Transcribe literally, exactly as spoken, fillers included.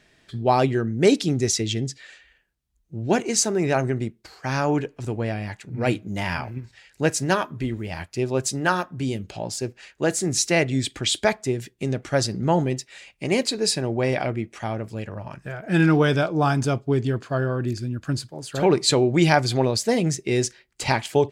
While you're making decisions, what is something that I'm going to be proud of the way I act right now? Mm-hmm. Let's not be reactive. Let's not be impulsive. Let's instead use perspective in the present moment and answer this in a way I would be proud of later on. Yeah, and in a way that lines up with your priorities and your principles, right? Totally. So what we have as one of those things is tactful